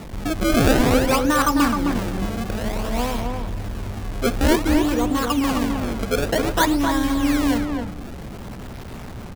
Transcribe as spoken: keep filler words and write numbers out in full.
รอบหน้าเอามาเอามารอบหน้าเอามาปันมา